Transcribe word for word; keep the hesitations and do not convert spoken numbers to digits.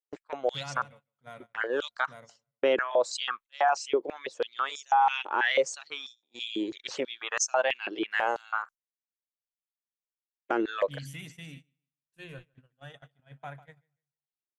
como esa Claro, claro, tan loca, claro. pero siempre ha sido como mi sueño ir a, a esas y, y, y vivir esa adrenalina tan loca. Y sí, sí, sí, aquí no hay, aquí no hay parques